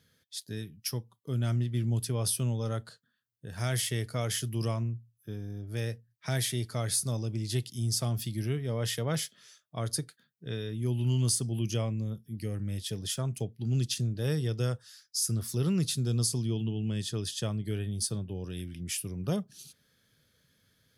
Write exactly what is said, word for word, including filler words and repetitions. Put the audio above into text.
işte çok önemli bir motivasyon olarak her şeye karşı duran e, ve her şeyi karşısına alabilecek insan figürü yavaş yavaş artık e, yolunu nasıl bulacağını görmeye çalışan, toplumun içinde ya da sınıfların içinde nasıl yolunu bulmaya çalışacağını gören insana doğru evrilmiş durumda.